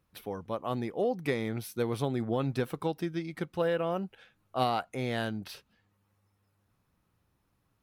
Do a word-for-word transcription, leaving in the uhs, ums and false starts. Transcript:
for. But on the old games, there was only one difficulty that you could play it on, uh, and